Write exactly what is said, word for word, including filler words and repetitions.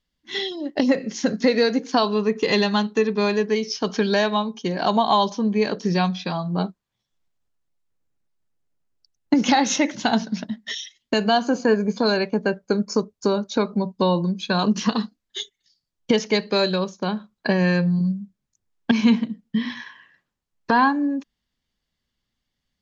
Evet, periyodik tablodaki elementleri böyle de hiç hatırlayamam ki. Ama altın diye atacağım şu anda. Gerçekten mi? Nedense sezgisel hareket ettim, tuttu. Çok mutlu oldum şu anda. Keşke hep böyle olsa. Ee, ben